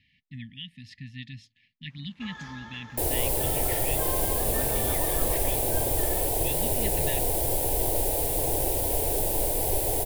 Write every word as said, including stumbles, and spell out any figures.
in their office because they just like looking at the World Map and saying, "I'm going to travel for a year or travel." While looking at the map.